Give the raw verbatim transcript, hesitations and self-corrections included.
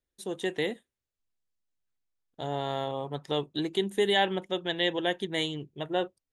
सोचे थे। आ, मतलब लेकिन फिर यार मतलब मैंने बोला कि नहीं मतलब